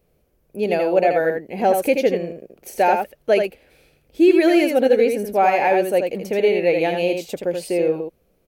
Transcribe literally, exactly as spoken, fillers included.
you know, you know whatever, whatever Hell's Kitchen, Kitchen stuff. Like, like, he really is one of the reasons why I was, like, intimidated at a young age to pursue